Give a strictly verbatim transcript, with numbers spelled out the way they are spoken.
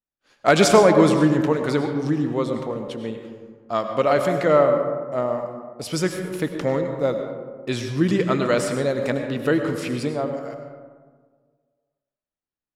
I just felt like it was really important because it really was important to me. Uh, but I think uh, uh, a specific point that is really underestimated and can be very confusing. I'm,